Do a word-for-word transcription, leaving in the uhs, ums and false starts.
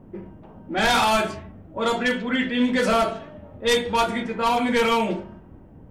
मैं आज और अपनी पूरी टीम के साथ एक बात की चेतावनी दे रहा हूं